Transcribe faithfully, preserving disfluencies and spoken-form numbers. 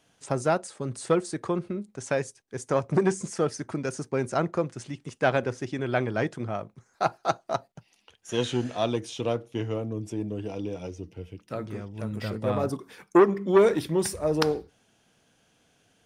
Versatz von zwölf Sekunden. Das heißt, es dauert mindestens zwölf Sekunden, dass es bei uns ankommt. Das liegt nicht daran, dass wir hier eine lange Leitung haben. Sehr schön. Alex schreibt, wir hören und sehen euch alle. Also perfekt. Danke. Ja, Dankeschön. Wir haben also, und Uhr, ich muss also